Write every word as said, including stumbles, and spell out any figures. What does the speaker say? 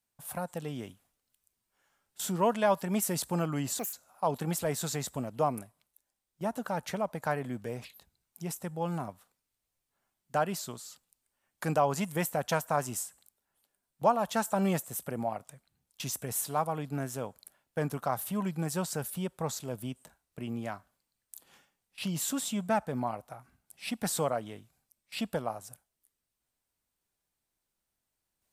fratele ei. Surorile au trimis să-i spună lui Iisus, au trimis la Iisus să-i spună: Doamne, iată că acela pe care îl iubești este bolnav. Dar Iisus, când a auzit vestea aceasta, a zis: boala aceasta nu este spre moarte, ci spre slava lui Dumnezeu, pentru ca Fiul lui Dumnezeu să fie proslăvit prin ea. Și Iisus iubea pe Marta și pe sora ei și pe Lazar.